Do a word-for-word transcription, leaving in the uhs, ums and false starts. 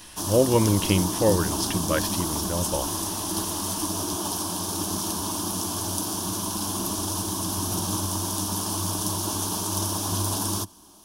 An old woman came forward and stood by Stephen's elbow.